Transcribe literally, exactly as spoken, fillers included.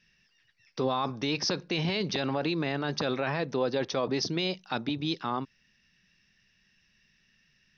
तो आप देख सकते हैं जनवरी महीना चल रहा है दो हज़ार चौबीस में, अभी भी आम